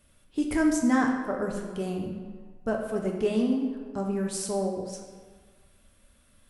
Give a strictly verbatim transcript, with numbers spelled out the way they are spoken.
He comes not for earthly gain, but for the gain of your souls.